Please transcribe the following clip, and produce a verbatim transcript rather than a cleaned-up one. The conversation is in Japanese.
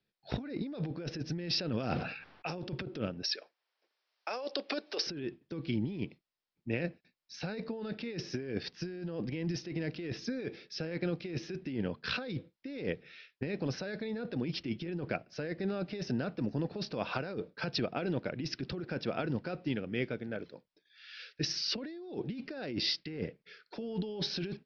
これ今僕が説明したのはアウトプットなんですよ。アウトプットするときにね、最高のケース、普通の現実的なケース、最悪のケースっていうのを書いて、ね、この最悪になっても生きていけるのか、最悪のケースになってもこのコストは払う価値はあるのか、リスク取る価値はあるのかっていうのが明確になると。でそれを理解して行動するっ